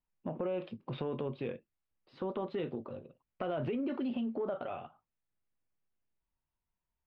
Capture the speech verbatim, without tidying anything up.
まあ、これ結構相当強い。相当強い効果だけど。ただ、全力に変更だから、